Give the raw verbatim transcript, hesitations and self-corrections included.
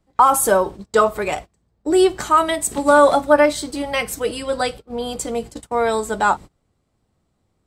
Also, don't forget, leave comments below of what I should do next, what you would like me to make tutorials about.